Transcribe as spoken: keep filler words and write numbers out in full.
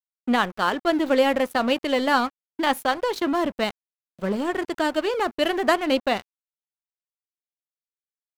நான் கால்பந்து விளையாடுற சமயத்துலலாம் நான் சந்தோஷமா இருப்பேன். விளையாடுறதுக்காகவே நான் பிறந்ததா நினைப்பேன்.